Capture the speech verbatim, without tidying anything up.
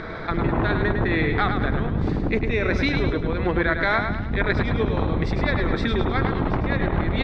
ambientalmente apta, ¿no? Este residuo que podemos ver acá es residuo domiciliario, residuo urbano domiciliario, que